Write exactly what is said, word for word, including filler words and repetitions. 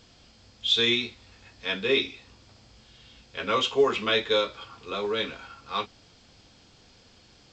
C, and D. And those chords make up La Reina. I'll